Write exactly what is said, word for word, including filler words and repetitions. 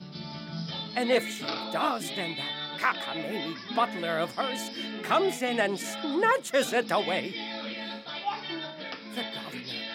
And if she does, then that cockamamie butler of hers comes in and snatches it away. The governor